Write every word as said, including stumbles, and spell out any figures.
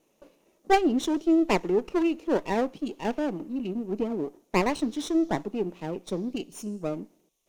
欢迎收听 W Q A Q L P F M 一零五点五 法拉盛之声广播电台整点新闻。